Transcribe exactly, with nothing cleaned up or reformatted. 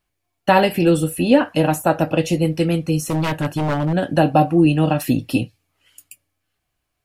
Tale filosofia era stata precedentemente insegnata a Timon dal babbuino Rafiki.